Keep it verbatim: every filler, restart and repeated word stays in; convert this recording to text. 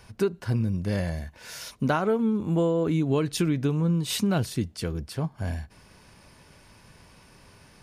듯 했는데, 나름 뭐 이 월츠 리듬은 신날 수 있죠. 그렇죠? 네.